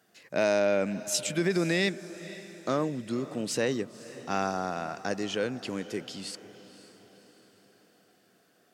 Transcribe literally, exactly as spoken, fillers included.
Euh, si tu devais donner un ou deux conseils à, à des jeunes qui ont été... Qui,